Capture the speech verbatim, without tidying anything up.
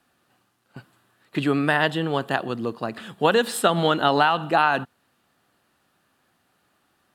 Could you imagine what that would look like? What if someone allowed God